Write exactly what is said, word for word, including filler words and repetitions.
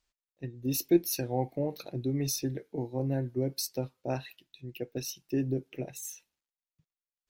Elle dispute ses rencontres à domicile au Ronald Webster Park d'une capacité de places.